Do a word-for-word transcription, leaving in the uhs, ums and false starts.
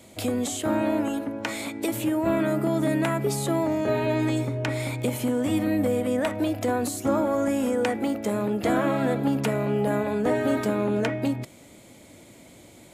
Can show me. If you wanna go, then I'll be so lonely. If you're leaving, baby, let me down slowly. Let me down, down, let me down, down, let me down, let me down.